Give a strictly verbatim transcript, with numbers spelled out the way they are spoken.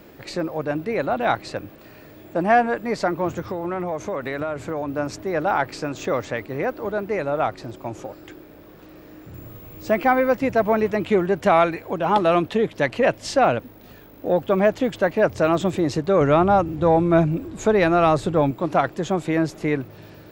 och den delade axeln. Den här Nissan-konstruktionen har fördelar från den stela axelns körsäkerhet och den delade axelns komfort. Sen kan vi väl titta på en liten kul detalj, och det handlar om tryckta kretsar. Och de här tryckta kretsarna som finns i dörrarna, de förenar alltså de kontakter som finns till